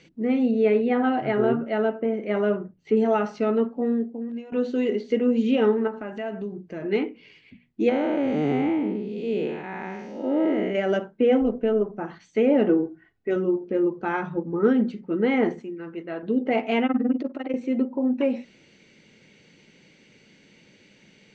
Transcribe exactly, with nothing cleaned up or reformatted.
Né, e aí ela ela Uhum. ela pe ela se relaciona com com um neuroci cirurgião na fase adulta, né. E aí, ela pelo pelo parceiro, pelo pelo par romântico, né, assim, na vida adulta, era muito parecido com o per